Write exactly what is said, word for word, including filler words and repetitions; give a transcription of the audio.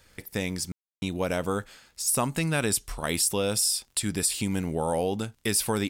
things, whatever. Something that is priceless to this human world is for the